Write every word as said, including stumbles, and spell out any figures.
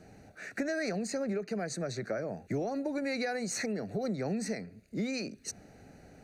근데 왜 영생을 이렇게 말씀하실까요? 요한복음이 얘기하는 이 생명 혹은 영생, 이